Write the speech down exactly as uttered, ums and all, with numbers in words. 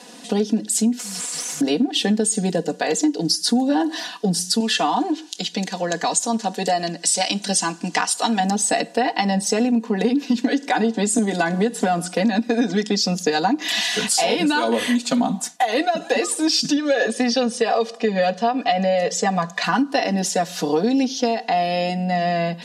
sprechen, sinnvolles Leben. Schön, dass Sie wieder dabei sind, uns zuhören, uns zuschauen. Ich bin Carola Gausser und habe wieder einen sehr interessanten Gast an meiner Seite, einen sehr lieben Kollegen. Ich möchte gar nicht wissen, wie lange wir zwei uns kennen. Das ist wirklich schon sehr lang. Einer, aber nicht charmant. Einer, dessen Stimme Sie schon sehr oft gehört haben. Eine sehr markante, eine sehr fröhliche, eine